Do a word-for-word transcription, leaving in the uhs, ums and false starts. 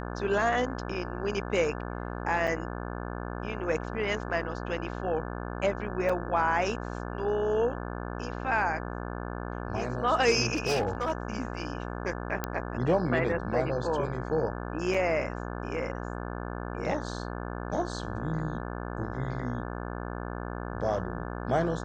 to land in Winnipeg and, you know, experience minus twenty-four, everywhere white, snow. In fact, minus it's not it's not easy. You don't mean it, minus twenty-four. Yes, yes, yes. That's, that's really, really bad. Minus